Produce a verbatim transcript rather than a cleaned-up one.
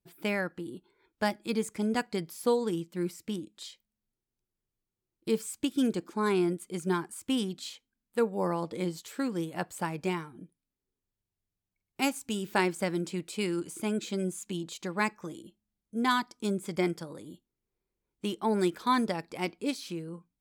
therapy, but it is conducted solely through speech. If speaking to clients is not speech, the world is truly upside down. S B five seven two two sanctions speech directly, not incidentally. The only conduct at issue